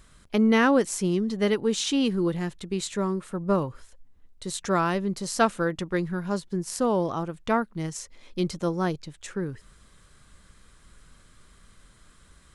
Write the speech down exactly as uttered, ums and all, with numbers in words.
And now it seemed that it was she who would have to be strong for both, to strive and to suffer to bring her husband's soul out of darkness into the light of truth.